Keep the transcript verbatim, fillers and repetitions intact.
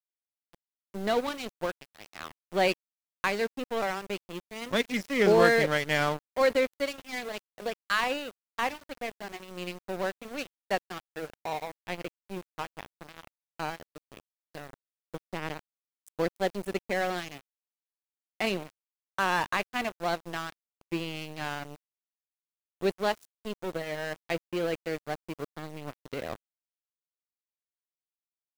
no one is working right now. Like, either people are on vacation. Mike D C is or, working right now. Or they're sitting here like, like I I don't think I've done any meaningful work in weeks. That's not true at all. I had a huge podcast coming out uh, this week. So, shout out. Sports Legends of the Carolinas. Anyway, uh, I kind of love not being, um, with less people there, I feel like there's less people telling me what to do.